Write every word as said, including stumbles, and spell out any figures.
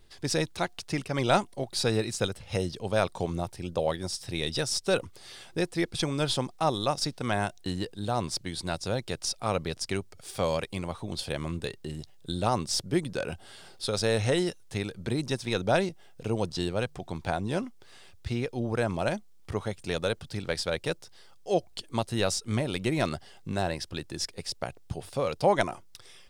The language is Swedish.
Vi säger tack till Camilla och säger istället hej och välkomna till dagens tre gäster. Det är tre personer som alla sitter med i Landsbygdsnätverkets arbetsgrupp för innovationsfrämjande i landsbygder. Så jag säger hej till Bridget Wedberg, rådgivare på Companion, P O Remmare, projektledare på Tillväxtverket och Mattias Mellgren, näringspolitisk expert på Företagarna.